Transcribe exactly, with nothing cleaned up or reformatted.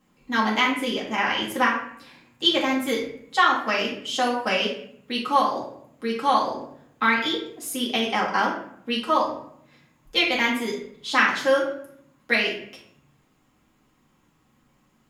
那我们单字也再来一次吧。第一个单字召回、收回 recall recall R E C A L L recall。第二个单字刹车 brake